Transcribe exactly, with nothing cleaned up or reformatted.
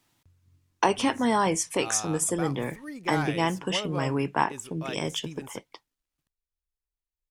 I kept my eyes fixed uh, on the cylinder and began pushing my way back from the edge of the pit.